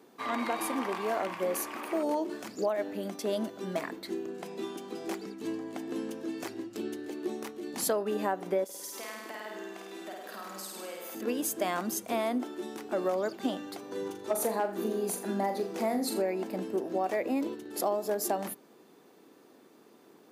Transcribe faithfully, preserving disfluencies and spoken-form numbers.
unboxing video of this cool water painting mat. So we have this stamp pad that comes with three stamps and a roller paint. Also have these magic pens where you can put water in. It's also some